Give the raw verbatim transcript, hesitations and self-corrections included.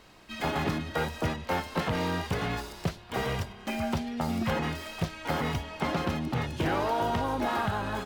You're my